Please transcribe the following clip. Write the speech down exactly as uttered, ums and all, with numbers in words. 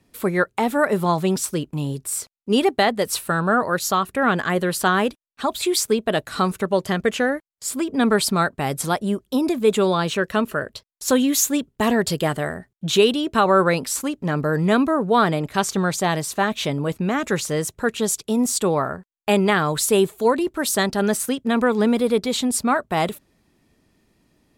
for your ever-evolving sleep needs. Need a bed that's firmer or softer on either side? Helps you sleep at a comfortable temperature? Sleep Number smart beds let you individualize your comfort, so you sleep better together. J D Power ranks Sleep Number number one in customer satisfaction with mattresses purchased in-store. And now, save forty percent on the Sleep Number limited edition smart bed.